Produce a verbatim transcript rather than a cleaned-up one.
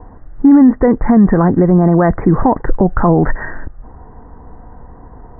Humans don't tend to like living anywhere too hot or cold,